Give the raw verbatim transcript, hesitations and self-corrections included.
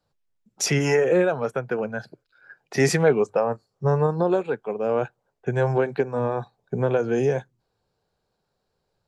Sí, eran bastante buenas. Sí, sí me gustaban. No, no, no las recordaba. Tenía un buen que no, que no las veía.